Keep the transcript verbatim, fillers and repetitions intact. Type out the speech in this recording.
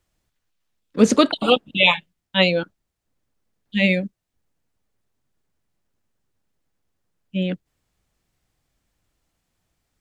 بس كنت قربت يعني. ايوه. ايوه. ايوه.